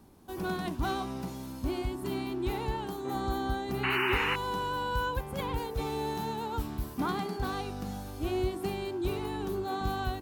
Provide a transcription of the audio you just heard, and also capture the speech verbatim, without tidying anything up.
My hope is in you, Lord, in you, it's in you. My life is in you, Lord.